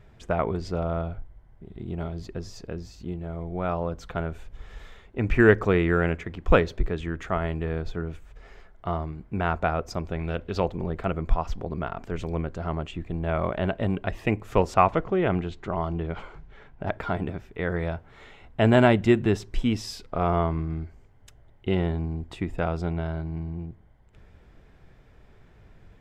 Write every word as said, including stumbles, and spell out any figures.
That was, uh, you know, as, as as you know well, it's kind of empirically you're in a tricky place because you're trying to sort of um, map out something that is ultimately kind of impossible to map. There's a limit to how much you can know, and and I think philosophically I'm just drawn to that kind of area. And then I did this piece um, in two thousand